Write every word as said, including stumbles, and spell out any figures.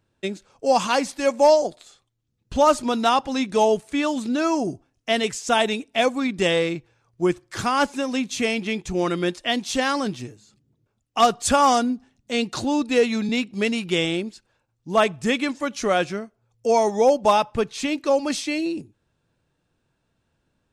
or heist their vaults. Plus, Monopoly Go feels new and exciting every day with constantly changing tournaments and challenges. A ton include their unique mini games like digging for treasure or a robot pachinko machine.